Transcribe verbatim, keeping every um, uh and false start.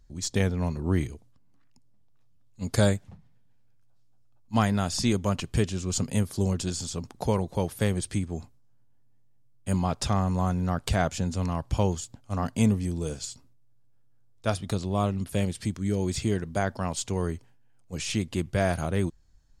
We standing on the real. Okay? Might not see a bunch of pictures with some influencers and some quote-unquote famous people in my timeline, in our captions, on our posts, on our interview list. That's because a lot of them famous people, you always hear the background story when shit get bad, how they